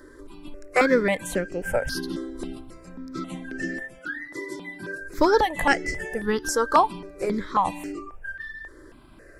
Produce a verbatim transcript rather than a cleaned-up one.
Draw the red circle first. Fold and cut the red circle in half.